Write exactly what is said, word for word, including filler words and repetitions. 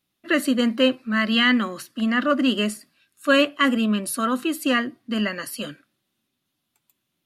El presidente Mariano Ospina Rodríguez fue agrimensor oficial de la nación.